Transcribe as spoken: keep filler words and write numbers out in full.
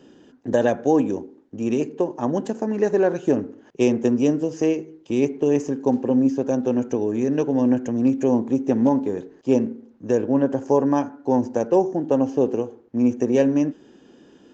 dar apoyo directo a muchas familias de la región, entendiéndose que esto es el compromiso tanto de nuestro gobierno como de nuestro ministro don Cristian Monkeberg, quien de alguna otra forma constató junto a nosotros ministerialmente